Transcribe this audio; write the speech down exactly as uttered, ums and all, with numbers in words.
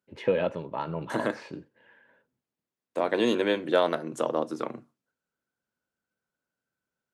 就要怎么把它弄得好吃。对啊，感觉你那边比较难找到这种